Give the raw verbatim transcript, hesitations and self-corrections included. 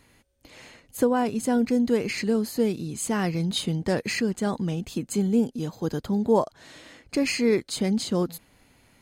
此外，一项针对十六岁以下人群的社交媒体禁令也获得通过，这是全球